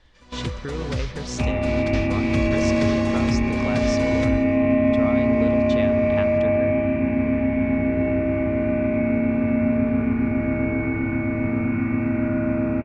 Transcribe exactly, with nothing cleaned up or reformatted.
She threw away her stick and walked briskly across the glass floor, drawing little Jem after her.